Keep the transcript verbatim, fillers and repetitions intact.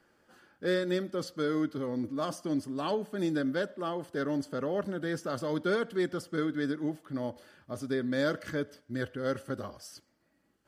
Äh, nehmt das Bild und lasst uns laufen in dem Wettlauf, der uns verordnet ist. Also auch dort wird das Bild wieder aufgenommen. Also ihr merkt, wir dürfen das.